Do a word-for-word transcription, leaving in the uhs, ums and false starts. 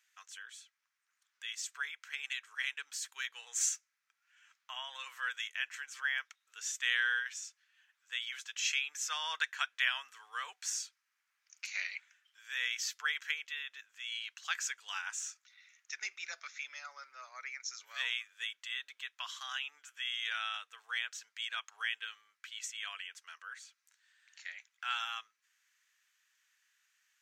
bouncers. They spray-painted random squiggles all over the entrance ramp, the stairs. They used a chainsaw to cut down the ropes. Okay. They spray-painted the plexiglass. Didn't they beat up a female in the audience as well? They they did get behind the uh, the ramps and beat up random P C audience members. Okay. Um,